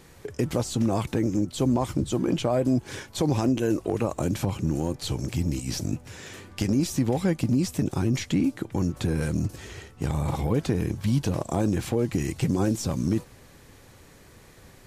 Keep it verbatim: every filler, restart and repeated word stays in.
Etwas zum Nachdenken, zum Machen, zum Entscheiden, zum Handeln oder einfach nur zum Genießen. Genießt die Woche, genießt den Einstieg und ähm, ja, heute wieder eine Folge gemeinsam mit